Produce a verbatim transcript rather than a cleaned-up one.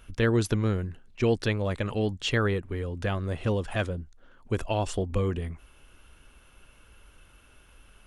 There was the moon, jolting like an old chariot wheel down the hill of heaven, with awful boding.